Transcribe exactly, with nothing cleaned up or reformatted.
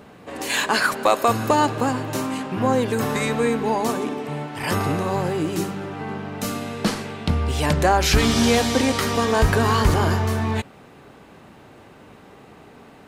Ах, папа, папа, мой любимый, мой родной, я даже не предполагала,